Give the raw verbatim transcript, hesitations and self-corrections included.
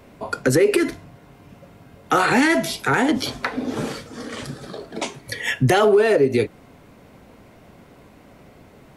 زي كده. اه عادي عادي، ده وارد يا